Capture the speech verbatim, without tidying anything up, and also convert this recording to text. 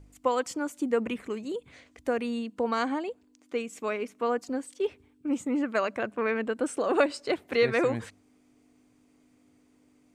spoločnosti dobrých ľudí, ktorí pomáhali v tej svojej spoločnosti. Myslím, že veľakrát povieme toto slovo ešte v priebehu.